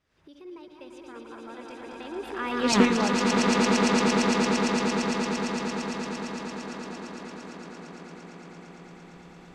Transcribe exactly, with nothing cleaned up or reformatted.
You can make this from a lot of different things. I usually